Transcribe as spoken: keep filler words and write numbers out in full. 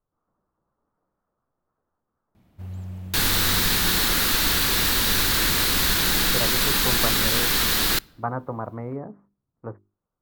¿Será que sus compañeros van a tomar medidas? Los